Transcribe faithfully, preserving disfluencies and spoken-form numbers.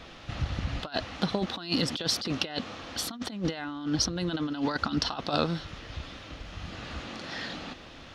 But the whole point is just to get something down, something that I'm going to work on top of.